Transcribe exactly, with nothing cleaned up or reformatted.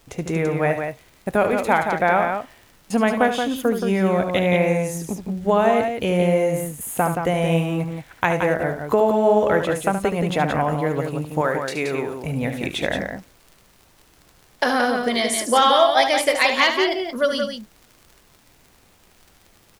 to do with, with what we've talked about. So my question for you is, what is something, either a goal or just something in general, you're looking forward to in your future? Oh, goodness. Well, like I said, I haven't really